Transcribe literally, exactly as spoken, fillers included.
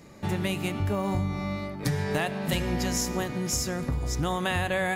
To make it go, that thing just went in circles, no matter